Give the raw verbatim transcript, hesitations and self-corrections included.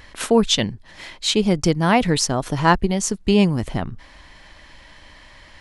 fortune. She had denied herself the happiness of being with him.